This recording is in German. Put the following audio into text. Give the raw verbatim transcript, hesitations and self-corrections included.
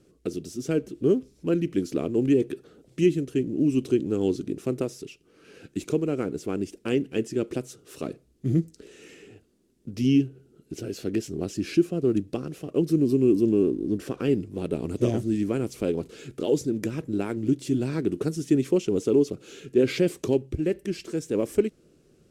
Also das ist halt, ne, mein Lieblingsladen um die Ecke. Bierchen trinken, Uso trinken, nach Hause gehen. Fantastisch. Ich komme da rein. Es war nicht ein einziger Platz frei. Mhm. Die, jetzt habe ich es vergessen, war es die Schifffahrt oder die Bahnfahrt? Irgend so, eine, so, eine, so, eine, so ein Verein war da und hat ja. da offensichtlich die Weihnachtsfeier gemacht. Draußen im Garten lagen Lütje Lage. Du kannst es dir nicht vorstellen, was da los war. Der Chef komplett gestresst. Der war völlig...